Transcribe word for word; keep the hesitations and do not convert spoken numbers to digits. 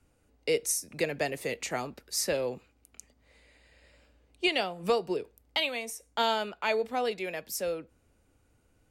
it's going to benefit Trump. So, you know, vote blue. Anyways, um, I will probably do an episode